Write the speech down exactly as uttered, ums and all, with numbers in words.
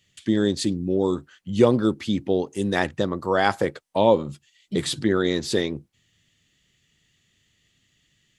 experiencing more younger people in that demographic of experiencing